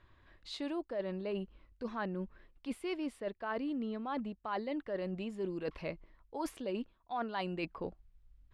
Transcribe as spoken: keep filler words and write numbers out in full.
ਸ਼ੁਰੂ ਕਰਨ ਲਈ, ਤੁਹਾਨੂੰ ਕਿਸੇ ਵੀ ਸਰਕਾਰੀ ਨਿਯਮਾਂ ਦੀ ਪਾਲਣਾ ਕਰਨ ਦੀ ਜ਼ਰੂਰਤ ਹੈ, ਉਸ ਲਈ ਔਨਲਾਈਨ ਦੇਖੋ।